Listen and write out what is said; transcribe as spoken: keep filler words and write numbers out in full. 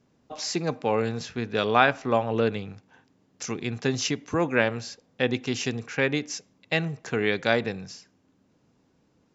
Singaporeans with their lifelong learning through internship programmes, education credits and career guidance.